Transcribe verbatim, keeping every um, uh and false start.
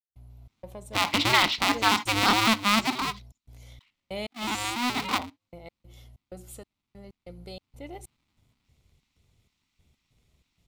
Vai fazer é, é, depois você tem uma energia bem interessante.